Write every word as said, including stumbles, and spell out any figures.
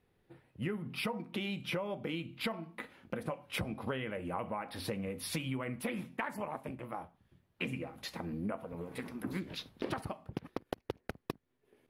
You chunky, chubby chunk. But it's not chunk, really. I'd like to sing it C U N T. That's what I think of her. Idiot. Just enough of the... Shut up.